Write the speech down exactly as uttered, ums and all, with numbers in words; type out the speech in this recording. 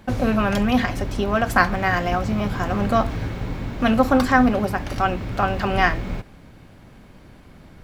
เออมันไม่หายสักทีว่ารักษามานานแล้วใช่ไหมคะแล้วมันก็มันก็ค่อนข้างเป็นอุปสรรคตอนตอนทำงาน